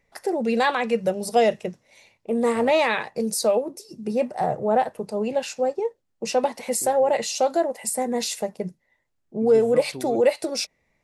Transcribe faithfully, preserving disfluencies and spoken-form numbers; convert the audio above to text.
اكتر وبينعنع جدا وصغير كده. اه. النعناع السعودي بيبقى ورقته طويلة شوية، وشبه تحسها ورق الشجر، وتحسها ناشفة كده، و- بالظبط وريحته و... وريحته مش